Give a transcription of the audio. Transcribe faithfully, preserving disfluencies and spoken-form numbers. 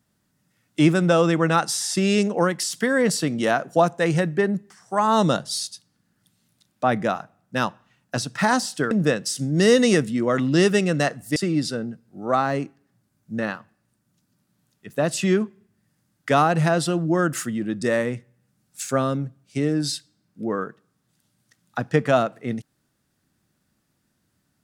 even though they were not seeing or experiencing yet what they had been promised by God. Now, as a pastor, I'm convinced many of you are living in that season right now. If that's you, God has a word for you today from His Word. I pick up in